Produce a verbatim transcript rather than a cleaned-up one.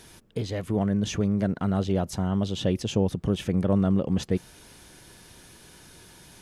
is everyone in the swing? And, and has he had time, as I say, to sort of put his finger on them little mistakes?